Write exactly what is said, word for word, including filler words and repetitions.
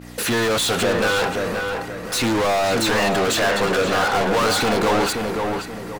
Furiosa Dreadnought to uh, turn into a Chaplain Dreadnought. I was gonna go with